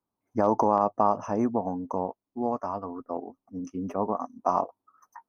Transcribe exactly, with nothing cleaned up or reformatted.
有個亞伯喺旺角窩打老道唔見左個銀包